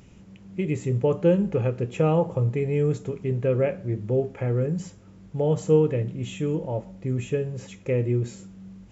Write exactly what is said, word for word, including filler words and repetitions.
It is important to have the child continues to interact with both parents more so than issue of tuition schedules